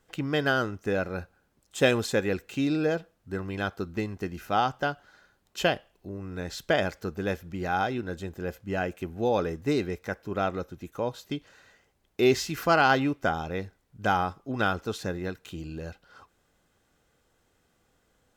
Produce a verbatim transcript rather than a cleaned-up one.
In Manhunter c'è un serial killer denominato Dente di Fata, c'è un esperto dell'F B I, un agente dell'F B I che vuole e deve catturarlo a tutti i costi e si farà aiutare da un altro serial killer.